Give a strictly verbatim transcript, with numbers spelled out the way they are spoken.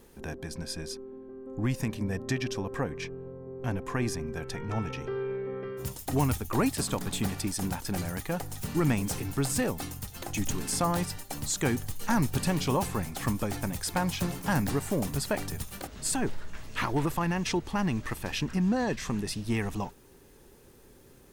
their businesses, rethinking their digital approach, and appraising their technology. One of the greatest opportunities in Latin America remains in Brazil, due to its size, scope, and potential offerings from both an expansion and reform perspective. So, how will the financial planning profession emerge from this year of lockdown?